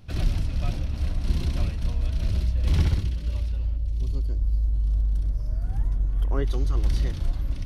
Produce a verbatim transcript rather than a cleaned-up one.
我都佢，我哋總站落車。